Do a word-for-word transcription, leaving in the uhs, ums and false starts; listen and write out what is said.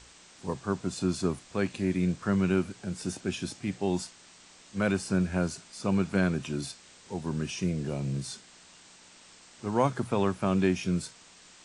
For purposes of placating primitive and suspicious peoples, medicine has some advantages over machine guns. The Rockefeller Foundation's